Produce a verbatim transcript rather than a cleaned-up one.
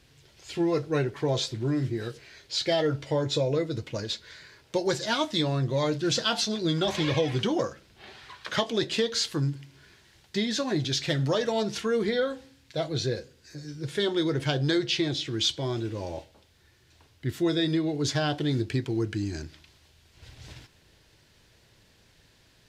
threw it right across the room here, scattered parts all over the place. But without the on guard, there's absolutely nothing to hold the door. A couple of kicks from Diesel, and he just came right on through here. That was it. The family would have had no chance to respond at all. Before they knew what was happening, the people would be in.